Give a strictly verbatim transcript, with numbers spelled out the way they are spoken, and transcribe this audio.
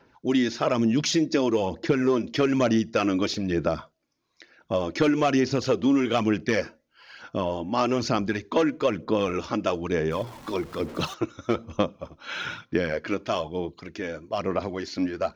우리 사람은 육신적으로 결론, 결말이 있다는 것입니다. 어, 결말이 있어서 눈을 감을 때 어, 많은 사람들이 껄껄껄 한다고 그래요. 껄껄껄. 예, 그렇다고 그렇게 말을 하고 있습니다.